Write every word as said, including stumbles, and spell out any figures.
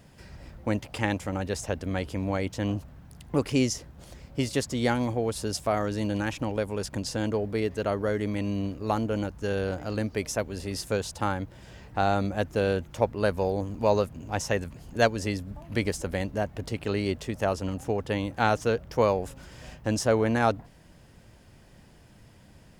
went to canter, and I just had to make him wait. And look, he's he's just a young horse as far as international level is concerned, albeit that I rode him in London at the Olympics. That was his first time um, at the top level. Well, I say the, that was his biggest event that particular year, two thousand fourteen, uh, twelve. And so we're now